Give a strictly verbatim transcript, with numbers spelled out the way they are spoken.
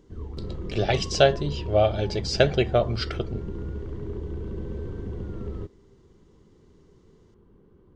Gleichzeitig war er als Exzentriker umstritten.